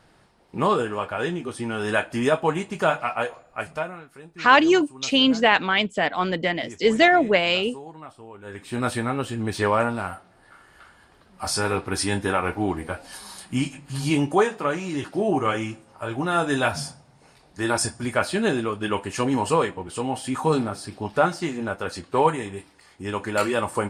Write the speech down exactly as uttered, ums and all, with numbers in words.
no de lo académico, sino de la actividad política a, a estar en el frente. How do you change that mindset on the dentist? Is there a way? La elección nacional no se me llevaran a, a ser el presidente de la República. Y, y encuentro ahí, descubro ahí algunas de las de las explicaciones de lo, de lo que yo mismo soy, porque somos hijos de una circunstancia y de una trayectoria y de, y de lo que la vida nos fue